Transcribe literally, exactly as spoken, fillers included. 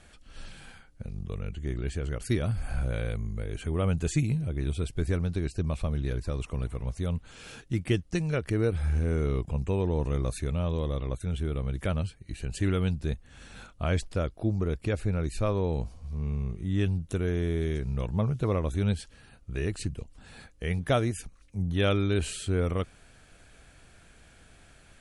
don Enrique Iglesias García. Eh, seguramente sí, aquellos especialmente que estén más familiarizados con la información y que tenga que ver eh, con todo lo relacionado a las relaciones iberoamericanas y sensiblemente a esta cumbre que ha finalizado mm, y entre normalmente valoraciones de éxito. En Cádiz ya les... Eh,